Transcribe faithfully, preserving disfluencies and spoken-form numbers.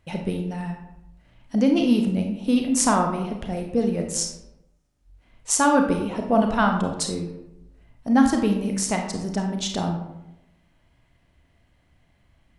had been there, and in the evening he and Sowerby had played billiards. Sowerby had won a pound or two, and that had been the extent of the damage done.